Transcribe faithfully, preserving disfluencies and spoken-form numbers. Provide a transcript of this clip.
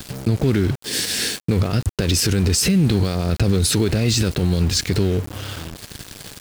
残るのがあったりするんで、鮮度が多分すごい大事だと思うんですけど、